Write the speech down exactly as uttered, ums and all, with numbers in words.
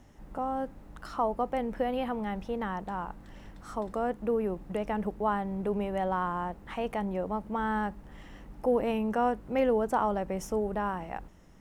ก็เขาก็เป็นเพื่อนที่ทำงานพี่นัทอ่ะเขาก็ดูอยู่ด้วยกันทุกวันดูมีเวลาให้กันเยอะมากๆกูเองก็ไม่รู้ว่าจะเอาอะไรไปสู้ได้อ่ะ